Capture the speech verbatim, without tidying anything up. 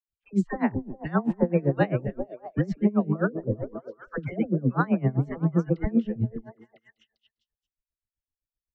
He's back, now sitting away, listening alertly, forgetting that I am setting his attention.